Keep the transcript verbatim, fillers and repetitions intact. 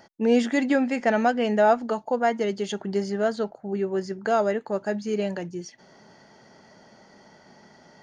mu ijwi ryumvikanamo agahinda bavuga ko bagerageje kugeza ibibazo ku buyobozi bwabo ariko bakabyirengagiza